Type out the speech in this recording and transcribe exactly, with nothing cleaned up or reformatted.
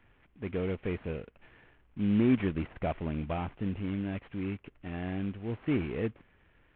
they go to face a majorly scuffling Boston team next week, and we'll see. It's